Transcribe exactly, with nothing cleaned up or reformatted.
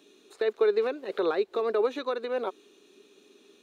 Subscribe করে দিবেন, একটা লাইক কমেন্ট অবশ্যই করে দিবেন।